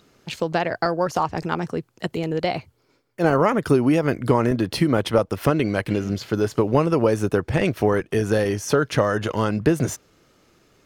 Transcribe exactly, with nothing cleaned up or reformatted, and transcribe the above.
feel better, are worse off economically at the end of the day. And ironically, we haven't gone into too much about the funding mechanisms for this, but one of the ways that they're paying for it is a surcharge on business.